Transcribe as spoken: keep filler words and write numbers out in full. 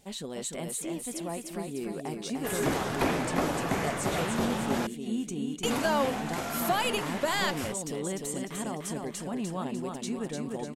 Specialist and see if it's right for you at Jupiter. That's J U V E D. Fighting back to lips and adults over twenty-one with Juvederm.